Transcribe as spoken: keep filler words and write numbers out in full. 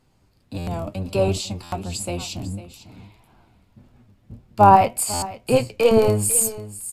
you know, engaged in conversation. But it is